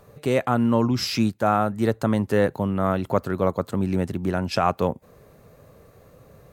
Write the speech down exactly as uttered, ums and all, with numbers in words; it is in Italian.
che hanno l'uscita direttamente con il quattro virgola quattro millimetri bilanciato.